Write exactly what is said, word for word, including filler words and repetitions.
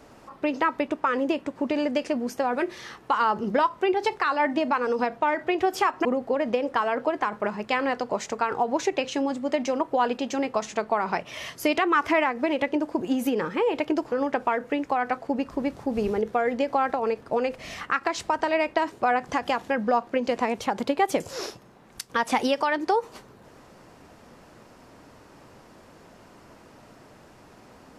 প্রিন্টটা আপনি একটু পানি দিয়ে একটু ফুটেলে দেখলে বুঝতে পারবেন। ব্লক প্রিন্ট হচ্ছে কালার দিয়ে বানানো হয়, পার্ল প্রিন্ট হচ্ছে আপনি গুঁড়ো করে দেন কালার করে তারপরে হয়। কেন এত কষ্ট? কারণ অবশ্যই টেকসই মজবুতের জন্য, কোয়ালিটির জন্য এই কষ্টটা করা হয়। সো এটা মাথায় রাখবেন, এটা কিন্তু খুব ইজি না। হ্যাঁ, এটা কিন্তু ওটা পার্ল প্রিন্ট করাটা খুবই খুবই খুবই মানে পার্ল দিয়ে করাটা অনেক অনেক আকাশ পাতালের একটা ফারাক থাকে আপনার ব্লক প্রিন্টে থাকে সাথে, ঠিক আছে? আচ্ছা, ইয়ে করেন তো